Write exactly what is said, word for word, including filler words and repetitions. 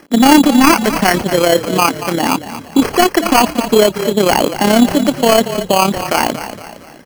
The man did not return to the road to Montfermeil. He struck across the fields to the right and entered the forest of Blanche Tribe.